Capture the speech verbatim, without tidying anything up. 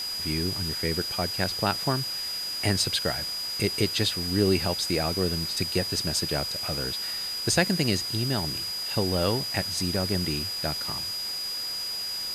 review on your favorite podcast platform, and subscribe. It, it just really helps the algorithm to get this message out to others. The second thing is email me, hello at z dog m d dot com.